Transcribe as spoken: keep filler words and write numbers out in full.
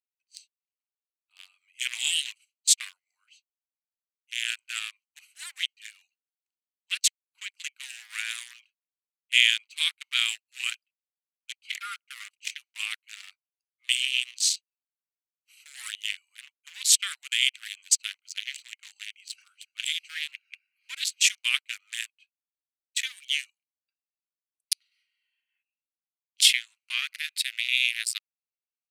um, in all of Star Wars. And um, before we do, let's quickly go around and talk about what the character of Chewbacca means for you. And we'll start with Adrian this time, because I usually go ladies first. But Adrian, what has Chewbacca meant to you? Chewbacca to me has